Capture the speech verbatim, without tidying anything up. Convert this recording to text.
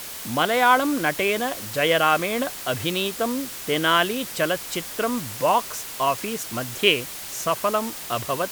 मलयाळम्नटेन जयरामेण अभिनीतं तेनाली चलच्चित्रं box office मध्ये सफलम् अभवत्।